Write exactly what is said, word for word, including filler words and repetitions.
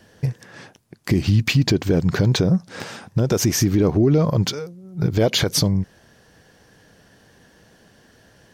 geheatet werden könnte, ne, dass ich sie wiederhole und Wertschätzung